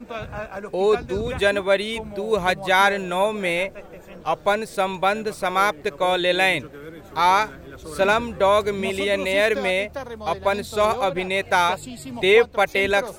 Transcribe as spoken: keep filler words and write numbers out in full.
ओ दू जनवरी दू हजार नओ मे अपन संबंध समाप्त कऽ लेलनि आ स्लमडॉग मिलियनेयर मे अपन सह अभिनेता देव पटेलक